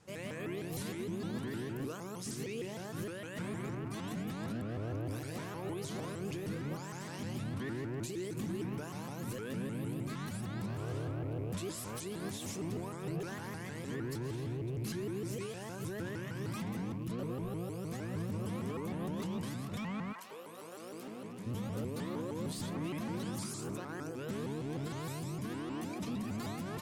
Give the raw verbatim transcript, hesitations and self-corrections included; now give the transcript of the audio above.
always wondered why did we bother? Distance from one blind to the other. Oh, sweet survivor.